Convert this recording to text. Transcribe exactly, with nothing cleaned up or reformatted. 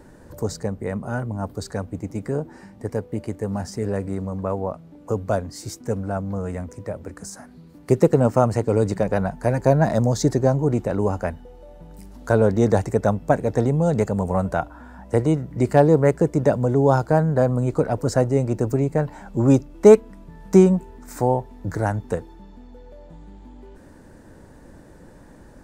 Hapuskan P M R, menghapuskan P T tiga, tetapi kita masih lagi membawa beban sistem lama yang tidak berkesan. Kita kena faham psikologi kanak-kanak. Kanak-kanak emosi terganggu, dia tak luahkan. Kalau dia dah kata empat, kata lima, dia akan memberontak. Jadi dikala mereka tidak meluahkan dan mengikut apa saja yang kita berikan, we take things for granted.